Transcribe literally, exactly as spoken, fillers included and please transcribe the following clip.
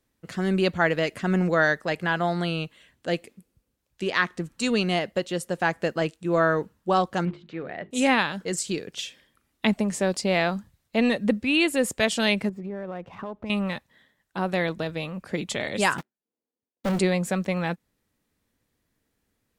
come and be a part of it, come and work. Like not only like the act of doing it, but just the fact that like you're welcome to do it. Yeah. Is huge. I think so too. And the bees especially because you're like helping other living creatures. Yeah. And doing something that